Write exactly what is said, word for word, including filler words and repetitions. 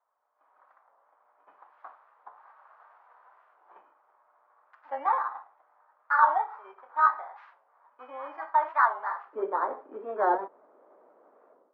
For now, I'll let you to practice. You can use your place now, you can go. You can go.